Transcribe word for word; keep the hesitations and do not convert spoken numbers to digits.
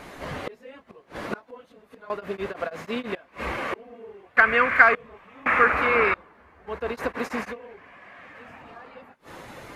Exemplo, na ponte no final da Avenida Brasília, o caminhão caiu no rio porque o motorista precisou